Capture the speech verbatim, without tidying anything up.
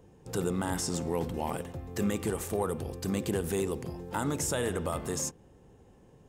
to the masses worldwide, to make it affordable, to make it available. I'm excited about this.